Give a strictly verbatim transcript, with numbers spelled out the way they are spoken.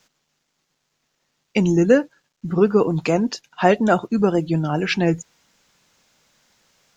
In Lille, Brügge und Gent halten auch überregionale Schnellzüge.